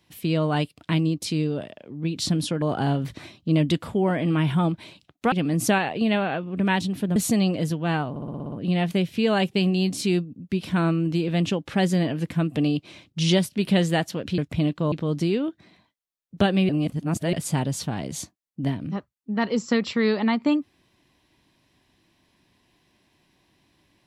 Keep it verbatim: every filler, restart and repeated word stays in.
feel like I need to reach some sort of, you know, decor in my home. And so, you know, I would imagine for the listening as well, you know, if they feel like they need to become the eventual president of the company just because that's what people, Pinnacle people do, but maybe it satisfies them. That, that is so true. And I think